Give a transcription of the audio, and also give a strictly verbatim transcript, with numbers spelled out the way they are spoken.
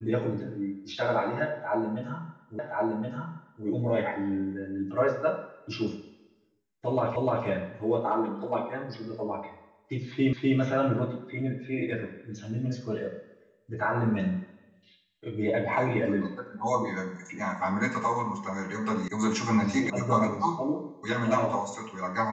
ياخد يشتغل عليها، يتعلم منها ويتعلم منها ويقوم رايح للبرايس ده يشوف طلع طلع كام، هو اتعلم طلع كام وشوف ده طلع كام. في في في مثلا في في ايرور بنسميه من سكوير ايرور بيتعلم منه بيحاول يقلله. ان هو يعني في عمليه تطور مستمر يفضل يفضل يشوف النتيجه ويعمل لها متوسط ويرجعها